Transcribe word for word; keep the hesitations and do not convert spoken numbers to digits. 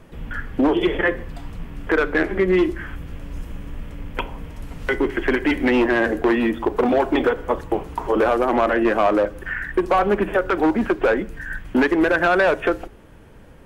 वो ये है रहते हैं कि जी कोई फैसिलिटीज नहीं है, कोई इसको प्रमोट नहीं करता उसको, लिहाजा हमारा ये हाल है। इस बात में किसी हद तक होगी सच्चाई, लेकिन मेरा ख्याल है अरशद